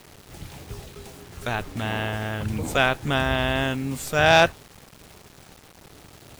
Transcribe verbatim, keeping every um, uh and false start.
Fat man, fat man, fat